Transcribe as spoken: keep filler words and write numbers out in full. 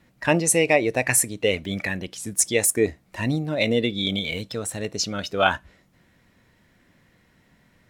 感受性が豊かすぎて敏感で傷つきやすく、他人のエネルギーに影響されてしまう人は、